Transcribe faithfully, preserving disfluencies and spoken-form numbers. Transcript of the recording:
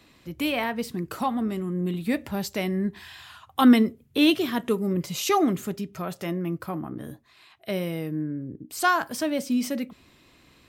Det er, hvis man kommer med nogle miljøpåstande, og man ikke har dokumentation for de påstande, man kommer med. Øhm, så, så vil jeg sige, så er det